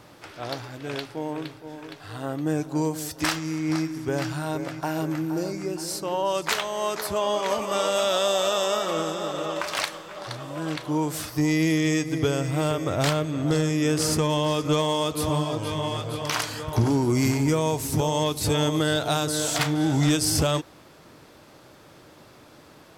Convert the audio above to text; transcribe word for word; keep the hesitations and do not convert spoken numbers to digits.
اهل همه گفتید به هم عمه سادات آمد، همه گفتید به هم عمه سادات آمد، گوییا فاطمه از سوی سم